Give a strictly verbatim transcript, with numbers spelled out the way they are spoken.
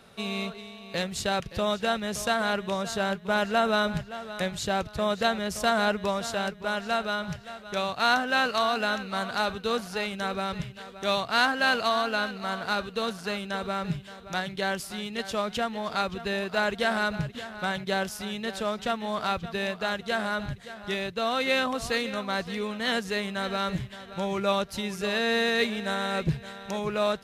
امشب تا دم سحر باشد بر لبم، امشب تا دم سحر باشد بر لبم. یا اهل العالم من عبدالزینبم، یا اهل العالم من عبدالزینبم. من گر سینه چاکم و عبد درگهم، من گر سینه چاکم و عبد درگهم. گدای حسین و مدیون زینبم. مولاتی زینب، مولاتی